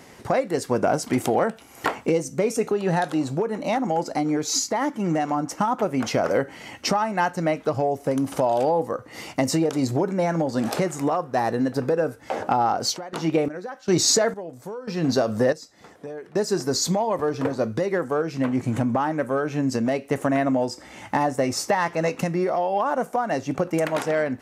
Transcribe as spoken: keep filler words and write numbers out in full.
played this with us before, is basically you have these wooden animals and you're stacking them on top of each other, trying not to make the whole thing fall over. And so you have these wooden animals, and kids love that, and it's a bit of uh, a strategy game. And there's actually several versions of this. There, this is the smaller version. There's a bigger version, and you can combine the versions and make different animals as they stack, and it can be a lot of fun as you put the animals there, and